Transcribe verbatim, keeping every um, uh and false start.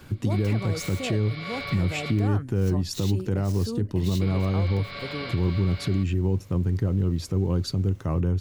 týden, tak stačil navštívit výstavu, která vlastně poznamenala jeho tvorbu na celý život. Tam tenkrát měl výstavu Alexander Calder